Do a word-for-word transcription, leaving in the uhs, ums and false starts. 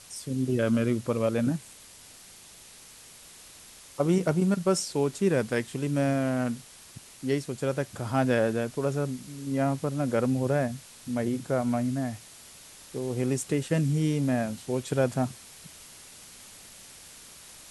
सुन लिया मेरे ऊपर वाले ने। अभी अभी मैं बस सोच ही रहा था एक्चुअली, मैं यही सोच रहा था कहाँ जाया जाए थोड़ा सा। यहाँ पर ना गर्म हो रहा है, मई का महीना है, तो हिल स्टेशन ही मैं सोच रहा था।